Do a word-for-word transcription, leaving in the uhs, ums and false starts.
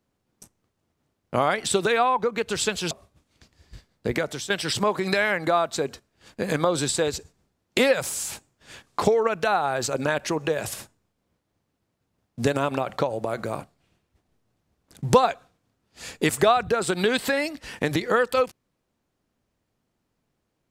All right, so they all go get their censers. They got their censer smoking there, and God said, and Moses says, if Korah dies a natural death, then I'm not called by God. But if God does a new thing and the earth opens,